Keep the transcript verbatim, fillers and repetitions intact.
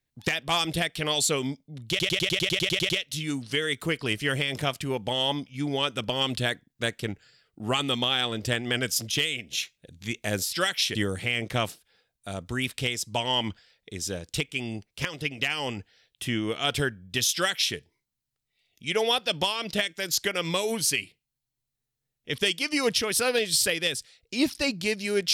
that bomb tech can also get get, get, get, get, get, get to you very quickly. If you're handcuffed to a bomb, you want the bomb tech that can run the mile in ten minutes and change the instruction. Your handcuff uh, briefcase bomb is uh, ticking, counting down to utter destruction. You don't want the bomb tech that's going to mosey. If they give you a choice, let me just say this. If they give you a choice,